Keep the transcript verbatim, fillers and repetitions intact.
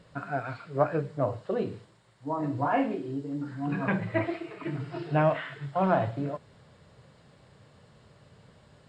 Uh, uh, no, three. One why we eat and one how. Now, all right. You